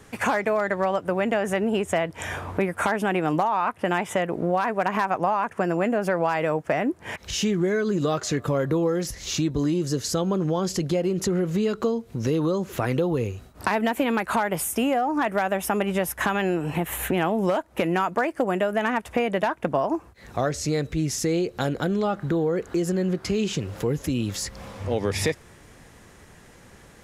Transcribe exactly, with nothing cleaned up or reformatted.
car door to roll up the windows, and he said, well, your car's not even locked. And I said, why would I have it locked when the windows are wide open? She rarely locks her car doors. She believes if someone wants to get into her vehicle, they will find a way. I have nothing in my car to steal. I'd rather somebody just come and, if you know, look and not break a window, then I have to pay a deductible. R C M P say an unlocked door is an invitation for thieves. Over fifty